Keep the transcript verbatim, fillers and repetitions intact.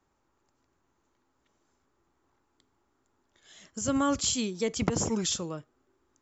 замолчи я тебя слышала